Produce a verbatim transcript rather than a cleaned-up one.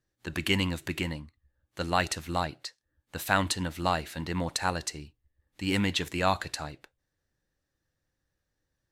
the beginning of beginning, the light of light, the fountain of life and immortality, the image of the archetype.